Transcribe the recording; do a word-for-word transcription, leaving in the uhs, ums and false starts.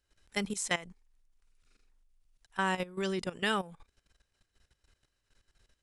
Then he said, "I really don't know."